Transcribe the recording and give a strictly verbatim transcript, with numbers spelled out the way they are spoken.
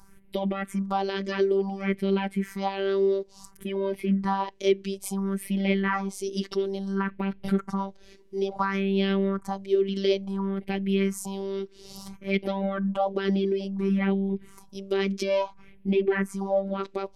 tó bá ti bàlágà ló ní ẹ̀tọ́ láti fẹ́ ara wọn kí wọ́n ti dá ẹbí tí wọ́n sílẹ̀ láìsí ìkànnìlápá kankan nípa ẹ̀yà wọn tàbí orílẹ̀-èdè wọn tàbí ẹ̀sìn wọn. Ẹ̀tọ́ wọn dọ́gba nínú ìgbéyàwó ìbàjẹ́ nígbà tí wọ́n wà papọ̀.